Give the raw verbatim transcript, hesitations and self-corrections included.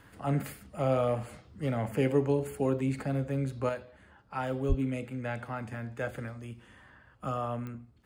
un uh, you know, favorable for these kind of things, but I will be making that content definitely. Um,